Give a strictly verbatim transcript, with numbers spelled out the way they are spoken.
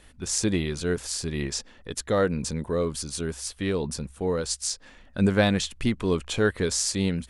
The city is Earth's cities, its gardens and groves as Earth's fields and forests, and the vanished people of Turkus seemed